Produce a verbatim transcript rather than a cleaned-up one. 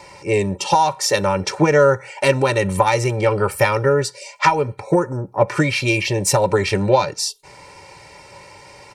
in talks and on Twitter and when advising younger founders how important appreciation and celebration was.